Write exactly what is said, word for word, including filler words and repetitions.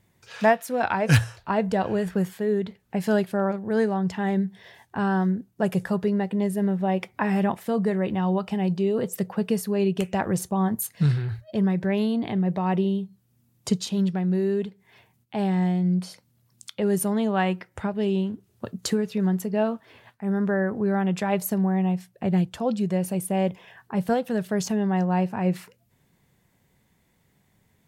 That's what I've, I've dealt with with food. I feel like for a really long time, um, like a coping mechanism of like, I don't feel good right now. What can I do? It's the quickest way to get that response mm-hmm. in my brain and my body to change my mood. And it was only like probably what, two or three months ago. I remember we were on a drive somewhere and I, and I told you this, I said, I feel like for the first time in my life, I've